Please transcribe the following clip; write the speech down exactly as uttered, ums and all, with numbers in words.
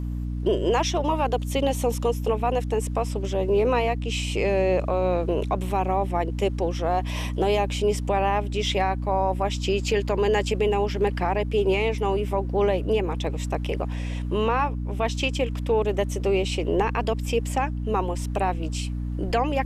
Nasze umowy adopcyjne są skonstruowane w ten sposób, że nie ma jakichś y, y, obwarowań typu, że no jak się nie sprawdzisz jako właściciel, to my na ciebie nałożymy karę pieniężną i w ogóle nie ma czegoś takiego. Ma właściciel, który decyduje się na adopcję psa, ma mu sprawić dom jak